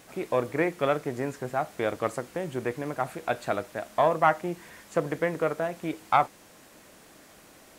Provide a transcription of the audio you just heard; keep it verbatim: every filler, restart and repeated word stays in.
की और grey colour के जीन्स के साथ पेयर कर सकते हैं, जो देखने में काफ़ी अच्छा लगता है। और बाकी सब डिपेंड करता है कि आप